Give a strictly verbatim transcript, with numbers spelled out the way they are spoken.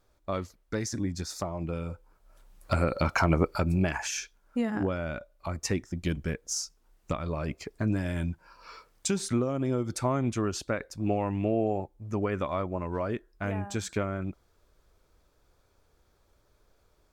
I've basically just found a a, a kind of a mesh yeah. where I take the good bits that I like, and then just learning over time to respect more and more the way that I want to write, and yeah. just going,